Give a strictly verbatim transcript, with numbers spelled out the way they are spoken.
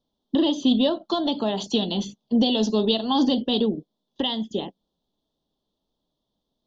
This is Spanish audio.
Recibió condecoraciones de los gobiernos del Perú, Francia,